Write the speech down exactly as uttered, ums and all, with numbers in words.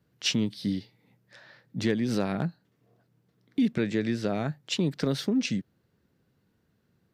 tinha que dialisar, e para dialisar tinha que transfundir.